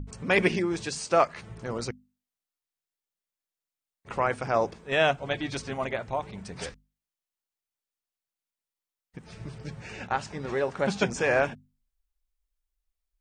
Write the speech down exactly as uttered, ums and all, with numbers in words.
Maybe he was just stuck. It was a cry for help. Yeah, or maybe he just didn't want to get a parking ticket. Asking the real questions here.